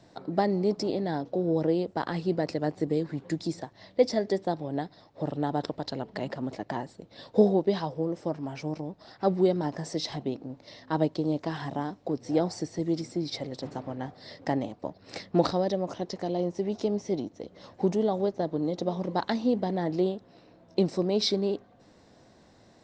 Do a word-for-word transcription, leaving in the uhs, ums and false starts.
ba nnete ena ko hore baahi ba tle ba tsebe ho itukisa le tjhelete tsa bona hore na ba tlo patala bokae ka motlakase. Ho hobe haholo for majoro a bue maka setjhabeng a ba kenye ka hara kotsi ya ho se sebedise ditjhelete tsa bona ka nepo. Mokga wa Democratic Alliance o ikemiseditse ho dula ho etsa bonnete ba hore baahi ba na le information